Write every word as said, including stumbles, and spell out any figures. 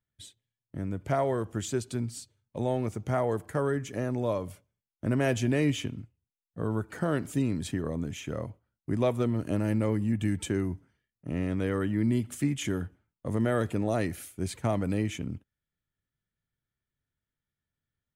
and the power of persistence, along with the power of courage and love and imagination, are recurrent themes here on this show. We love them, and I know you do too, and they are a unique feature of American life, this combination.